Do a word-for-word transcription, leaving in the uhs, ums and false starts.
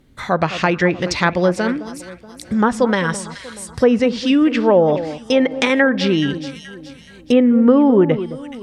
carbohydrate metabolism. Muscle mass plays a huge role in energy, in mood,